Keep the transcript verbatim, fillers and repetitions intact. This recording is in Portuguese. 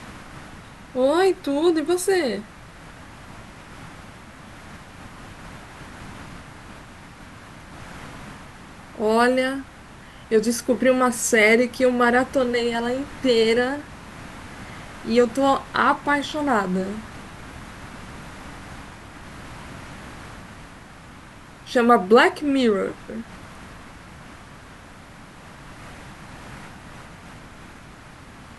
Oi, tudo, e você? Olha, eu descobri uma série que eu maratonei ela inteira e eu tô apaixonada. Chama Black Mirror.